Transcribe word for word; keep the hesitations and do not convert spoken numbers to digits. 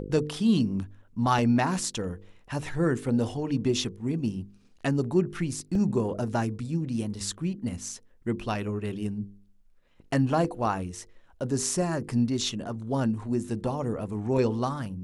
The king, my master, hath heard from the holy Bishop Remy and the good priest Ugo of thy beauty and discreetness, replied Aurelian, and likewise of the sad condition of one who is the daughter of a royal line.